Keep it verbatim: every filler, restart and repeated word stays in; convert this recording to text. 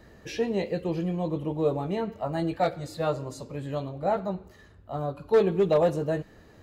Решение это уже немного другой момент, она никак не связана с определенным гардом. Какое люблю давать задание?